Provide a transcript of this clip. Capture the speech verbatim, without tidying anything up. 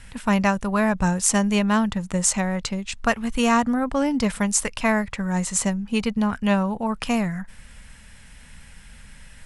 to find out the whereabouts and the amount of this heritage, but with the admirable indifference that characterizes him, he did not know or care.